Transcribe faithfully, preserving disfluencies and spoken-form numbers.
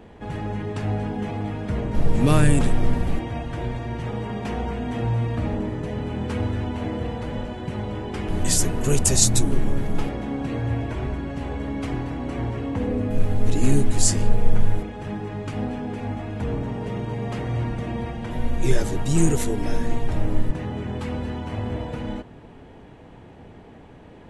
Mind. Is the greatest tool. With you, Kusi, you have a beautiful mind.